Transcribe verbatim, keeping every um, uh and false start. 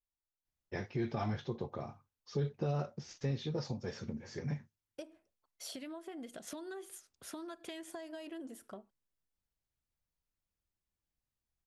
野球とアメフトとか、そういった選手が存在するんですよね。え、知りませんでした。そんな、そんな天才がいるんですか？